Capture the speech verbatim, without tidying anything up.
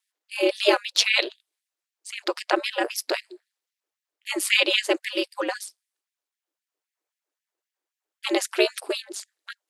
Eh, Lea Michele, siento que también la he visto en, en series, en películas, en Scream Queens.